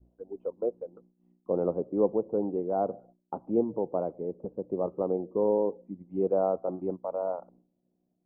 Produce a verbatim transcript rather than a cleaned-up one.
de muchos meses, ¿no? Con el objetivo puesto en llegar a tiempo para que este festival flamenco sirviera también para